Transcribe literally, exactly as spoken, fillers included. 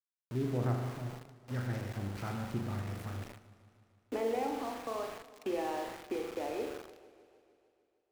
นี่บ่ครับอยากให้ทำการอธิบายให้ฟังแม้แล้วเขาก็เสียเสียใจ